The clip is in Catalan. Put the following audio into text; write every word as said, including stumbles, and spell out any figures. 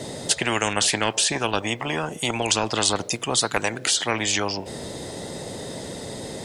Va escriure una sinopsi de la Bíblia i molts altres articles acadèmics religiosos.